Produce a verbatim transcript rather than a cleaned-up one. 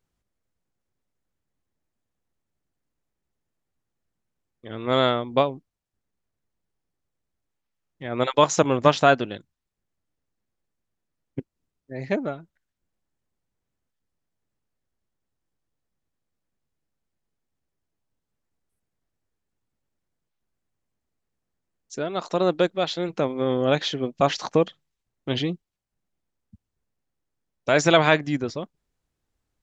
يعني انا ب... يعني انا بخسر من نقاش تعادل يعني. يعني كده. بس انا اخترنا الباك بقى عشان انت مالكش، ما بتعرفش تختار. ماشي. انت عايز تلعب حاجه جديده صح؟